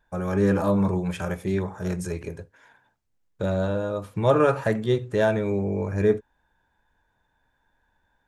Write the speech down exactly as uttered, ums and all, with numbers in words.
على ولي الأمر ومش عارف ايه وحاجات زي كده. ففي مرة اتحججت يعني وهربت.